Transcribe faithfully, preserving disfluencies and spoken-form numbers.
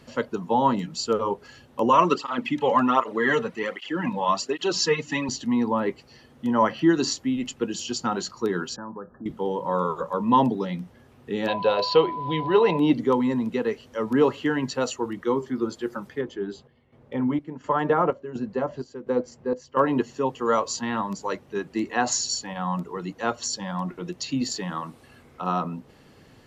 effective volume. So a lot of the time people are not aware that they have a hearing loss. They just say things to me like, you know, I hear the speech, but it's just not as clear. It sounds like people are, are mumbling. And uh, so we really need to go in and get a, a real hearing test where we go through those different pitches, and we can find out if there's a deficit that's that's starting to filter out sounds like the, the S sound or the F sound or the T sound. Um,